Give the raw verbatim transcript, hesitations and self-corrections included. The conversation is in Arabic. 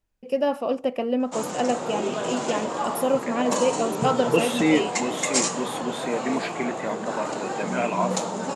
كده، فقلت اكلمك واسالك يعني ايه، يعني اتصرف معاها ازاي او اقدر اساعدها في بصي ايه. بصي بص بصي هي دي مشكلة يعتبر جميع العصر.